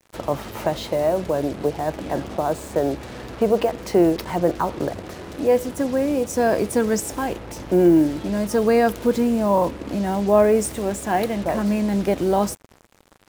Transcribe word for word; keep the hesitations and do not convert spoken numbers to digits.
of fresh air when we have M plus, and people get to have an outlet. Yes, it's a way. It's a it's a respite. Mm. You know, it's a way of putting your you know worries to a side and right. come in and get lost